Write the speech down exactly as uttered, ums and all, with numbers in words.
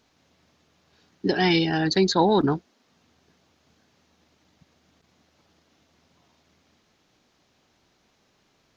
Dạo này, ờ, doanh số ổn không?